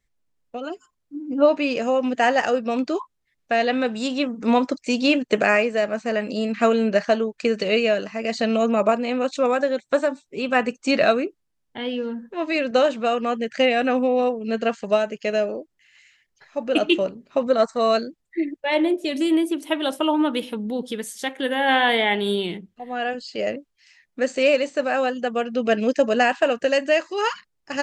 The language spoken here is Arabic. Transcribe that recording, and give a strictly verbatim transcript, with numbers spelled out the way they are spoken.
والله هو بي هو متعلق قوي بمامته. فلما بيجي مامته بتيجي بتبقى عايزه مثلا ايه نحاول ندخله كده اريا ولا حاجه عشان نقعد مع بعض، ما نقعدش مع بعض غير مثلا في ايه بعد كتير قوي. ايوه. ما بيرضاش بقى، ونقعد نتخانق انا وهو ونضرب في بعض كده و... حب الاطفال، حب الاطفال. بقى ان انتي قلتي ان انتي بتحبي الاطفال وهما بيحبوكي، بس الشكل ده يعني. ما اعرفش يعني. بس هي لسه بقى والده برضو بنوته، بقولها عارفه لو طلعت زي اخوها